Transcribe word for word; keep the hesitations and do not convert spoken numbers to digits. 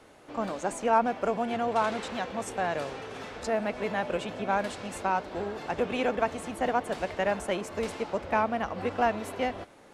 Konu zasíláme provoněnou vánoční atmosférou. Přejeme klidné prožití vánočních svátků a dobrý rok dva tisíce dvacet, ve kterém se jisto jistě potkáme na obvyklém místě